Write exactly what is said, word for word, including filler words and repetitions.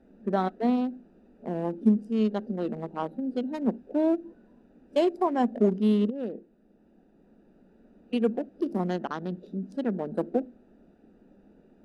그다음에 어 김치 같은 거 이런 거 다 손질해 놓고 제일 처음에 고기를 고기를 볶기 전에 나는 김치를 먼저 볶